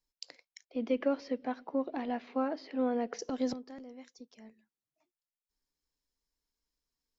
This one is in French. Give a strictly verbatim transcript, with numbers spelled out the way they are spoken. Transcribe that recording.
Les décors se parcourent à la fois selon un axe horizontal et vertical.